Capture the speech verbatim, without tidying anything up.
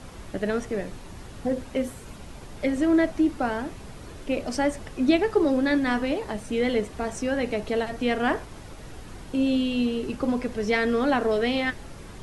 La tenemos que ver. Es, es, es de una tipa que, o sea, es- llega como una nave así del espacio de que aquí a la Tierra y, y como que pues ya no la rodean